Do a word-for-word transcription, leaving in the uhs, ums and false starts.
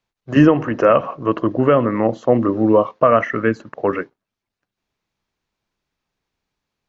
Dix ans plus tard, votre gouvernement semble vouloir parachever ce projet.